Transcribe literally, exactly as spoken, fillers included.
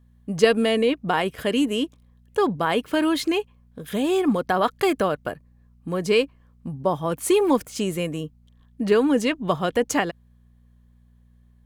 जब मैंने बाइक खरीदी तो बाइक फरोश ने गैर मुतवक्के तौर पर मुझे बहुत सी मुफ्त चीज़ें दीं जो मुझे बहुत अच्छा लगा।